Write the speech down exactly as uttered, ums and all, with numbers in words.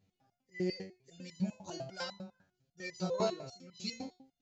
eh, el mismo al plan de desarrollo. Así lo hicimos